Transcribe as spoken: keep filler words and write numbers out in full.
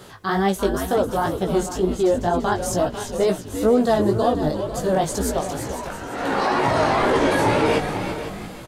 And I think with Philip Black and his team here at Bell Baxter, they've thrown down the gauntlet to the rest of Scotland.